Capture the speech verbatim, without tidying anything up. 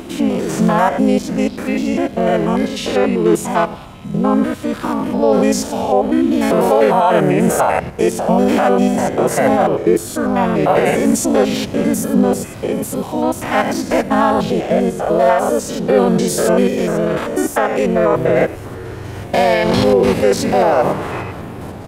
She is not easily pleased, and I want to show you is how wonderfully comfortable this whole beautiful bottom inside. It's only having a smell. It's surrounded by insulation. It is the most, it's the whole package technology, and it allows us to build these so easily inside the bed and move this bell.